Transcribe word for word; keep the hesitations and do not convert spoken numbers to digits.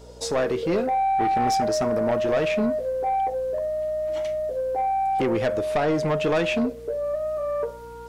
Oscillator here, we can listen to some of the modulation. Here we have the phase modulation.